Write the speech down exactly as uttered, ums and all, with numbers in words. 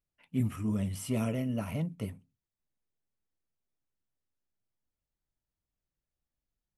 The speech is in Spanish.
influenciar en la gente.